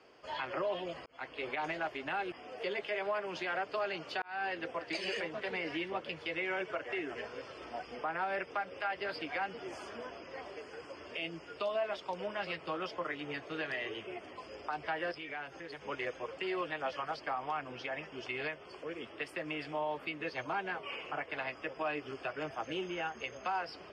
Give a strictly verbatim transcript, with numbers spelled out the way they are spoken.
al rojo, a que gane la final. ¿Qué le queremos anunciar a toda la hinchada del Deportivo Independiente Medellín o a quien quiere ir al partido? Van a haber pantallas gigantes en todas las comunas y en todos los corregimientos de Medellín. Pantallas gigantes en polideportivos, en las zonas que vamos a anunciar inclusive este mismo fin de semana, para que la gente pueda disfrutarlo en familia, en paz.